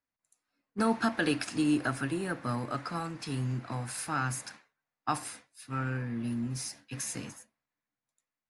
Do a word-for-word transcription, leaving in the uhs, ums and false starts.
No publicly available accounting of fast offerings exists.